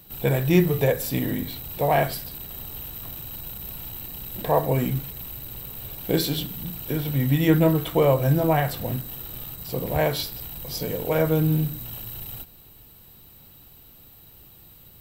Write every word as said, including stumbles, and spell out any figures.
that I did with that series. The last, probably, this is this will be video number twelve and the last one. So the last, let's say eleven,